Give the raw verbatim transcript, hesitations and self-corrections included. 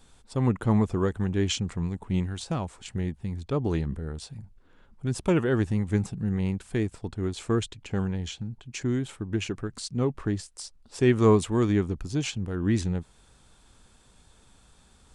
Some would come with a recommendation from the Queen herself, which made things doubly embarrassing. But in spite of everything, Vincent remained faithful to his first determination to choose for bishoprics no priests save those worthy of the position by reason of